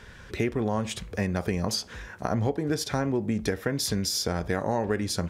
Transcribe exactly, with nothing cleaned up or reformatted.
Paper launched and nothing else. I'm hoping this time will be different since uh, there are already some